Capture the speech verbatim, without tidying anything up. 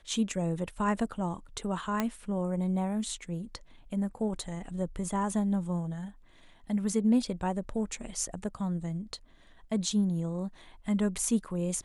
She drove at five o'clock to a high floor in a narrow street in the quarter of the Piazza Navona, and was admitted by the portress of the convent, a genial and obsequious